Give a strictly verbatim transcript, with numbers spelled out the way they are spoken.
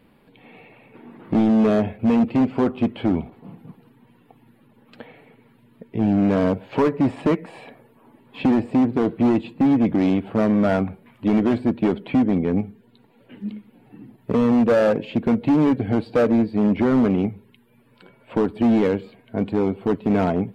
In uh, nineteen forty-two. In uh, forty-six, she received her PhD degree from um, the University of Tübingen, and uh, she continued her studies in Germany for three years until forty-nine.